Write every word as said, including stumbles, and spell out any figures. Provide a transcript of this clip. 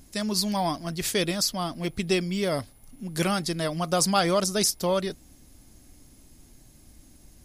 temos uma, uma diferença, uma, uma epidemia grande, né? Uma das maiores da história